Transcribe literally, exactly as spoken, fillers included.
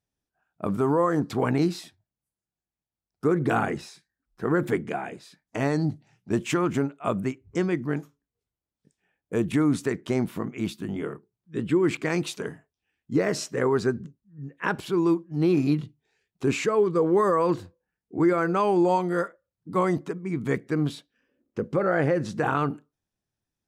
of the Roaring Twenties, good guys, terrific guys, and the children of the immigrant uh, Jews that came from Eastern Europe, the Jewish gangster. Yes, there was an absolute need to show the world we are no longer going to be victims, to put our heads down